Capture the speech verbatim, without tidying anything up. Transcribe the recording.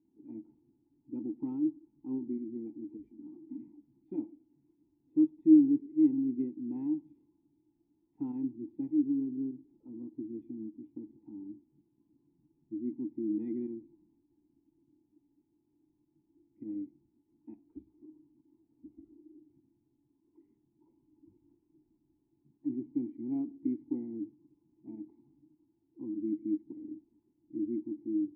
x double prime. I won't be using that notation now. So, substituting this in, we get mass times the second derivative of our position with respect to time is equal to negative kx. And just finishing it up, d squared x over dt squared is equal to